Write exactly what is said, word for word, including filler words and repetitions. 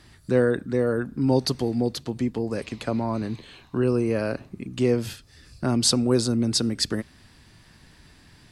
There, there are multiple, multiple people that could come on and really uh, give um, some wisdom and some experience.